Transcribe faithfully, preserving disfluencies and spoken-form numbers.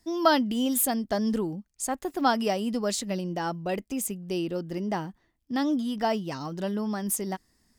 ತುಂಬಾ ಡೀಲ್ಸ್ ಅಂತಂದ್ರೂ ಸತತವಾಗಿ ಐದು ವರ್ಷಗಳಿಂದ ಬಡ್ತಿ ಸಿಗ್ದೇ ಇರೋದ್ರಿಂದ ನಂಗ್ ಈಗ ಯಾವ್ದ್ರಲ್ಲೂ ಮನ್ಸಿಲ್ಲ.